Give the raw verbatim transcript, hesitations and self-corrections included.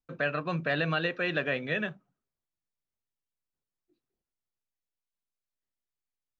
तो petrol pump पहले माले पे ही लगाएंगे ना।